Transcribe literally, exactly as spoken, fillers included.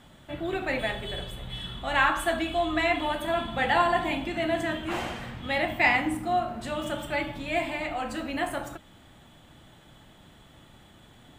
पूरे परिवार की तरफ से। और आप सभी को मैं बहुत सारा बड़ा वाला थैंक यू देना चाहती हूँ, मेरे फैंस को जो सब्सक्राइब किए हैं और जो बिना सब्सक्राइब